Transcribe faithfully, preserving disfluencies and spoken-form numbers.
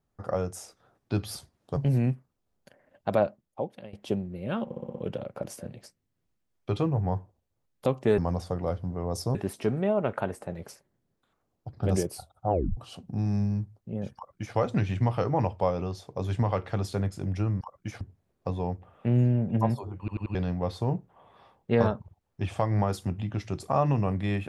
als Dips. Ja. Mhm. Aber taugt eigentlich Gym mehr oder Calisthenics? Bitte nochmal, Taugt dir wenn man das vergleichen will, weißt du? das Gym mehr oder Calisthenics? Ob mir Wenn du das jetzt. taugt? Hm, Ja. ich, ich weiß nicht, ich mache ja immer noch beides. Also ich mache halt Calisthenics im Gym. Ich, also Mhm. mach so Hybrid-Training, weißt du? Also Ja. ich fange meist mit Liegestütz an und dann gehe ich